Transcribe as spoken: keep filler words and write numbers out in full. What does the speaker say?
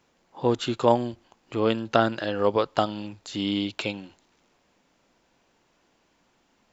Ho Chee Kong Joel Tan and Robert Tan Jee Keng